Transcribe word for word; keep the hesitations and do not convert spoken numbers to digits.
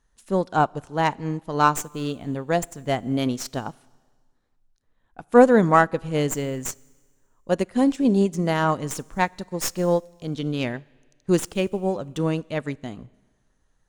filled up with Latin, philosophy, and the rest of that ninny stuff. A further remark of his is, what the country needs now is a practical, skilled engineer who is capable of doing everything.